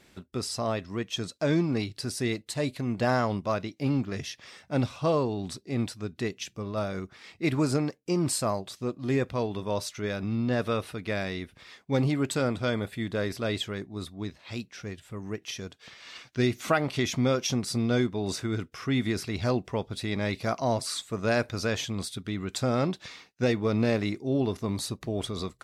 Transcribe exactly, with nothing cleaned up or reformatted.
beside Richard's, only to see it taken down by the English and hurled into the ditch below. It was an insult that Leopold of Austria never forgave. When he returned home a few days later, it was with hatred for Richard. The Frankish merchants and nobles who had previously held property in Acre asked for their possessions to be returned. They were nearly all of them supporters of